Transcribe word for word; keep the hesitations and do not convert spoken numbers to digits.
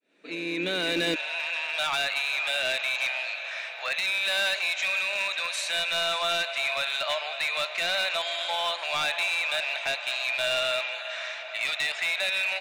إيمانا مع إيمانهم ولله جنود السماوات والأرض وكان الله عليما حكيما ليدخل